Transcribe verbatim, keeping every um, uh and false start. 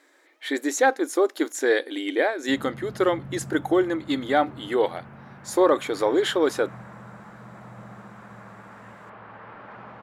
шістдесят відсотків це Ліля з її комп'ютером із прикольним ім'ям Йога. сорок, що залишилося,